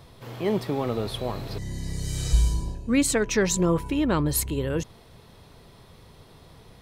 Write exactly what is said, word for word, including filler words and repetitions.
into one of those swarms. Researchers know female mosquitoes